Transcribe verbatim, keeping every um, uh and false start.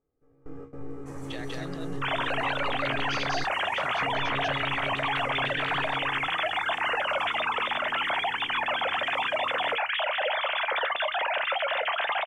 Jackson.